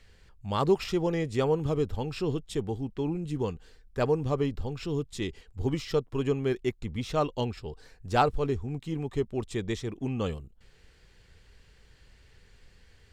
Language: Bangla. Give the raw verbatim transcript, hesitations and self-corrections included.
মাদক সেবনে যেমনভাবে ধ্বংস হচ্ছে বহু তরুণ জীবন, তেমনভাবেই ধ্বংস হচ্ছে ভবিষ্যৎ প্রজন্মের একটি বিশাল অংশ, যার ফলে হুমকির মুখে পড়ছে দেশের উন্নয়ন